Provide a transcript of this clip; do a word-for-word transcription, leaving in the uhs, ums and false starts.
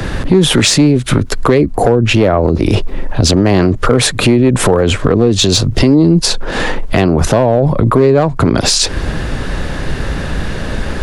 He was received with great cordiality as a man persecuted for his religious opinions, and withal a great alchemist.